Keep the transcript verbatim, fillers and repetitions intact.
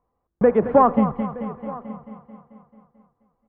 Make it funky.